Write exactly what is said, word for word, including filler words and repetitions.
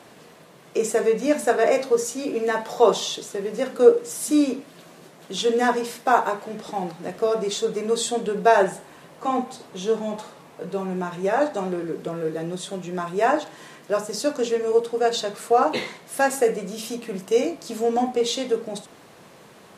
Et ça veut dire, ça va être aussi une approche. Ça veut dire que si je n'arrive pas à comprendre, d'accord, des choses, des notions de base, quand je rentre dans le mariage, dans, le, dans le, la notion du mariage, alors c'est sûr que je vais me retrouver à chaque fois face à des difficultés qui vont m'empêcher de construire.